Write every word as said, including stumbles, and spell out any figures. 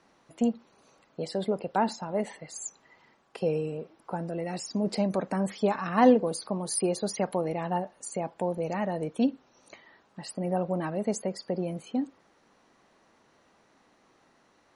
ti. Y eso es lo que pasa a veces, que cuando le das mucha importancia a algo es como si eso se apoderara, se apoderara de ti. ¿Has tenido alguna vez esta experiencia?